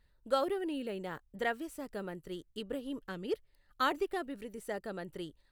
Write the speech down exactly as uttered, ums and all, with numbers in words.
గౌరవనీయులైన ద్రవ్య శాఖ మంత్రి ఇబ్రహీం అమీర్, ఆర్థికాభివృద్ధి శాఖ మంత్రి